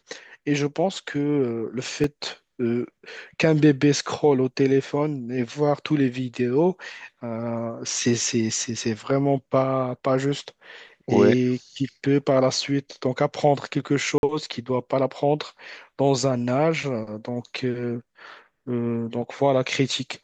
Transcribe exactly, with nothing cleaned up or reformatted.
Et je pense que euh, le fait euh, qu'un bébé scrolle au téléphone et voir toutes les vidéos, euh, c'est c'est- c'est- c'est vraiment pas, pas juste. Ouais, Et qui peut par la suite donc apprendre quelque chose qu'il ne doit pas l'apprendre dans un âge. euh, Donc, euh, euh, donc voilà, critique.